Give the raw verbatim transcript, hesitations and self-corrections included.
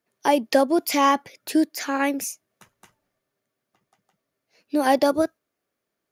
I double tap two times. No, I double